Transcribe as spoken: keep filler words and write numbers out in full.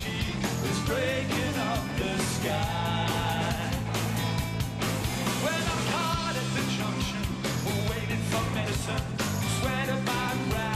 It's breaking up the sky. When I'm caught at the junction, waiting for medicine, sweat of my brow.